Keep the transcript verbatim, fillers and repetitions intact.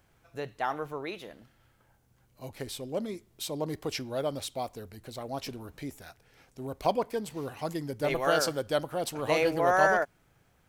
the downriver region. Okay, so let me so let me put you right on the spot there, because I want you to repeat that. The Republicans were hugging the Democrats, and the Democrats were they hugging were. the Republicans.